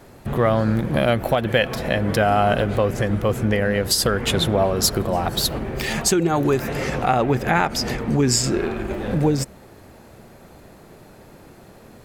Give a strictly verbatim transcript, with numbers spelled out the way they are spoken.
Grown uh, quite a bit, and uh, both in both in the area of search as well as Google Apps. So now with uh, with apps, was was